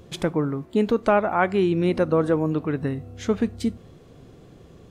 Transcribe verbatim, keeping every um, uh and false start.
চেষ্টা করলো, কিন্তু তার আগেই মেয়েটা দরজা বন্ধ করে দেয়। শফিক চিৎ